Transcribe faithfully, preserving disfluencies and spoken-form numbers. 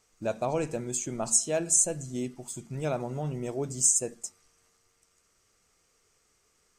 La parole est à Monsieur Martial Saddier, pour soutenir l'amendement numéro dix-sept.